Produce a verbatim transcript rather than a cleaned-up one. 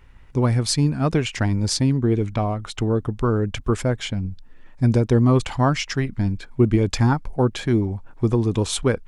though I have seen others train the same breed of dogs to work a bird to perfection, and that their most harsh treatment would be a tap or two with a little switch.